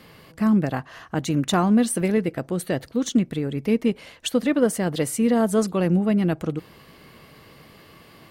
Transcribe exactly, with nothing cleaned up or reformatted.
Canberra, a Jim Chalmers veli дека постојат клучни приоритети што треба да се адресираат за зголемување на продуктивноста